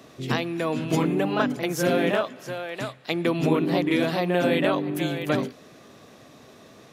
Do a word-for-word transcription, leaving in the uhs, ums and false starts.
Anh đâu muốn nước mắt anh rơi đâu, anh đâu muốn hai đứa hai nơi đâu. Vì vậy